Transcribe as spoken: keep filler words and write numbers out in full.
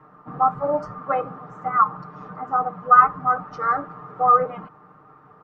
muffled, grating sound, and saw the black mark jerk forward and